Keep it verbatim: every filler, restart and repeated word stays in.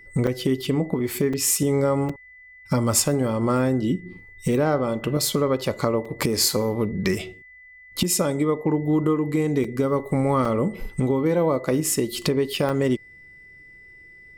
nga kye kimu ku bifo ebisingamu amasanyu amangi era abantu basula bakyakala okukeesa obudde. Kisangibwa ku luguudo olugenda e Ggaba ku mwalo ng'obeera waakayisa ekitebe kya Amerika